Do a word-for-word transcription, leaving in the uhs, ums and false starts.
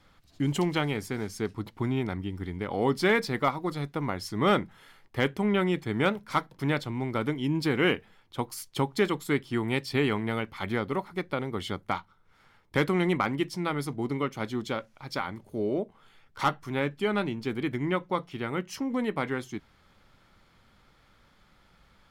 윤 총장의 에스엔에스에 본인이 남긴 글인데 어제 제가 하고자 했던 말씀은 대통령이 되면 각 분야 전문가 등 인재를 적, 적재적소에 기용해 제 역량을 발휘하도록 하겠다는 것이었다. 대통령이 만기 친남에서 모든 걸 좌지우지하지 않고 각 분야에 뛰어난 인재들이 능력과 기량을 충분히 발휘할 수 있다.